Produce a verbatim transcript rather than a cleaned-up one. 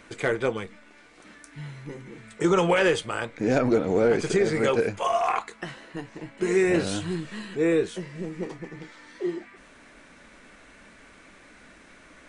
this character, don't we? You're gonna wear this, man. Yeah, I'm gonna wear it. Tina's gonna go, day. Fuck! Biz! Yeah. Biz!